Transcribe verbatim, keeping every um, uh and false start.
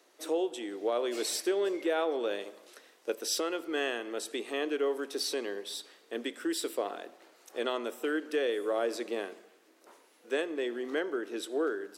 told you while he was still in Galilee that the Son of Man must be handed over to sinners and be crucified, and on the third day rise again." Then they remembered his words